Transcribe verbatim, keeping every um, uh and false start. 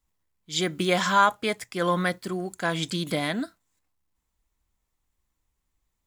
že běhá pět kilometrů každý den?